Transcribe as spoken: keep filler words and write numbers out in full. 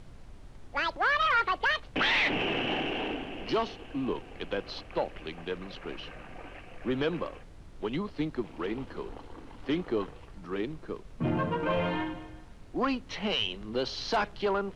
Like water off a duck's back! Just look at that startling demonstration. Remember, when you think of raincoat, think of Draincoat. Retain the succulent